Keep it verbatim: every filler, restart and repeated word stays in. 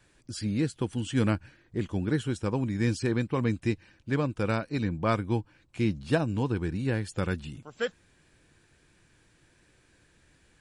Si esto funciona, el Congreso estadounidense eventualmente levantará el embargo que ya no debería estar allí.